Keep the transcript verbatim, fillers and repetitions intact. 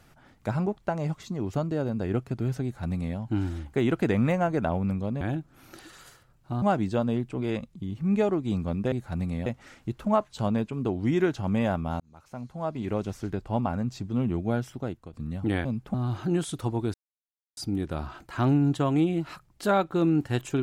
그러니까 한국당의 혁신이 우선돼야 된다 이렇게도 해석이 가능해요. 음. 그러니까 이렇게 냉랭하게 나오는 거는 네. 통합 이전의 일종의 이 힘겨루기인 건데 가능해요. 이 통합 전에 좀 더 우위를 점해야만 막상 통합이 이루어졌을 때 더 많은 지분을 요구할 수가 있거든요. 네. 통... 아, 한 뉴스 더 보겠습니다. 당정이 학자금 대출